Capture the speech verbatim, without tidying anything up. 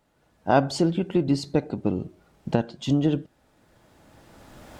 Absolutely despicable, that gingerbread man.